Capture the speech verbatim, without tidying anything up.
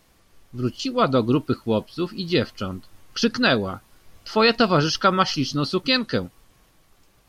Wróciła do grupy chłopców i dziewcząt. Krzyknęła: — Twoja towarzyszka ma śliczną sukienkę.